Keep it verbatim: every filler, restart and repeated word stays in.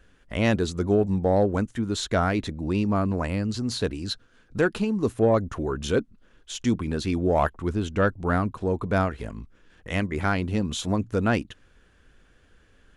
And as the golden ball went through the sky to gleam on lands and cities, there came the fog towards it, stooping as he walked with his dark brown cloak about him, and behind him slunk the knight.